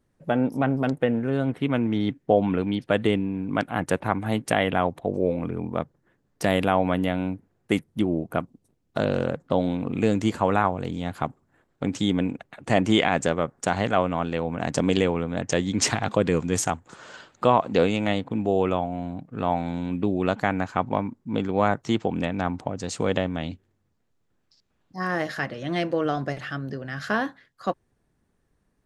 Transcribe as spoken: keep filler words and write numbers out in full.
มันมันมันเป็นเรื่องที่มันมีปมหรือมีประเด็นมันอาจจะทำให้ใจเราพะวงหรือแบบใจเรามันยังติดอยู่กับเอ่อตรงเรื่องที่เขาเล่าอะไรเงี้ยครับบางทีมันแทนที่อาจจะแบบจะให้เรานอนเร็วมันอาจจะไม่เร็วเลยมันอาจจะยิ่งช้ากว่าเดิมด้วยซ้ำก็เดี๋ยวยังไงคุณโบลองลองดูแล้วกันนะครับว่าไม่รู้ว่าที่ผมแนะนำพอจะช่วยได้ไหมได้ค่ะเดี๋ยวยังไงโบลองไปทำดูนะคะขอบ